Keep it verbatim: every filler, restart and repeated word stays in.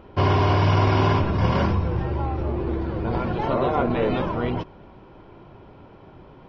And I'm just a little man of range.